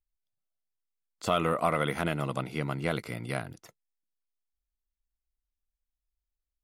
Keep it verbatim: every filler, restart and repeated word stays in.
Tyler arveli hänen olevan hieman jälkeen jäänyt.